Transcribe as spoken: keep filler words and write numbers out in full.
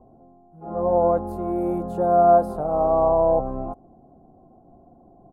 Lord, teach us how